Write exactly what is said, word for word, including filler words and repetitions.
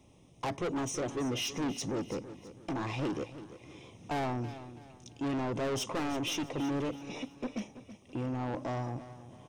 I put myself in the streets with it, and I hate it. Um, you know, those crimes she committed, you know, uh,